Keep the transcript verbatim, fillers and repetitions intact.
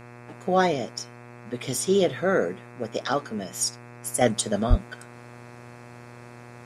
quiet, because he had heard what the alchemist said to the monk.